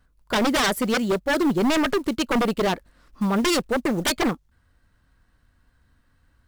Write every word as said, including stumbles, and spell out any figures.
கணித ஆசிரியர் எப்போதும் என்னை மட்டும் திட்டிக் கொண்டிருக்கிறார். மண்டையை போட்டு உடைக்கணும்.